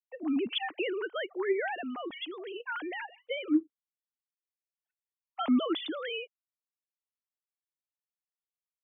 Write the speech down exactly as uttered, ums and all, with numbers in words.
when you check in with like where you're at emotionally on that thing. Emotionally.